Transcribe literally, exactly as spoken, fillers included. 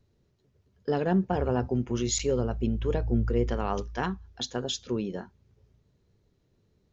La gran part de la composició de la pintura concreta de l'altar està destruïda.